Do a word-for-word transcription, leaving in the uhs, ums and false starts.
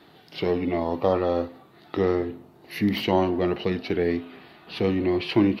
So, you know, I got a good few songs we're going to play today. So, you know, it's twenty